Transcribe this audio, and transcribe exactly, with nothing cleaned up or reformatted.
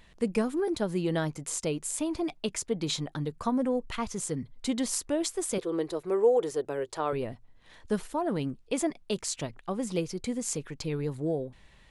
The government of the United States sent an expedition under Commodore Patterson to disperse the settlement of marauders at Barataria. The following is an extract of his letter to the Secretary of War.